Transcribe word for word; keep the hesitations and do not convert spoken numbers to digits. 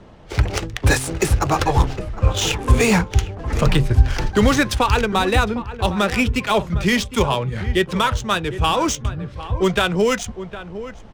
Das ist aber auch schwer. Vergiss es. Du musst jetzt vor allem mal lernen, auch mal richtig auf den Tisch zu hauen. Jetzt machst du mal eine Faust und dann holst...